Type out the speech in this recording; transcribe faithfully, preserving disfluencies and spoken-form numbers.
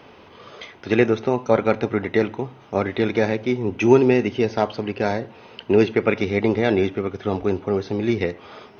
तो चलिए दोस्तों कवर करते हैं पूरी डिटेल को। और डिटेल क्या है कि जून में देखिए साफ साफ लिखा है, न्यूज़पेपर की हेडिंग है और न्यूज़पेपर के थ्रू हमको इन्फॉर्मेशन मिली है